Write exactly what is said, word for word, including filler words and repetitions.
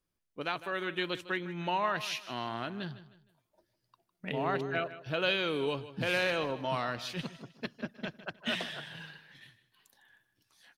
Without further ado, let's bring Marsh on. Marsh, hello. Hello, Marsh.